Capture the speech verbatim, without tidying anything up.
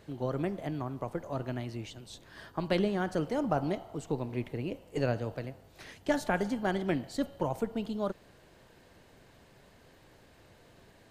Government and non profit organisations. हम पहले यहाँ चलते हैं और बाद में उसको कंप्लीट करेंगे। इधर आ जाओ पहले। क्या स्ट्रैटेजिक मैनेजमेंट सिर्फ प्रॉफिट मेकिंग और